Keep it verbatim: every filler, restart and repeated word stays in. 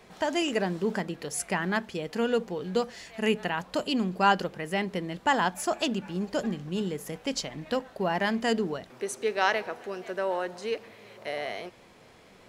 del Granduca di Toscana Pietro Leopoldo, ritratto in un quadro presente nel palazzo e dipinto nel millesettecentoquarantadue. Per spiegare che appunto da oggi eh,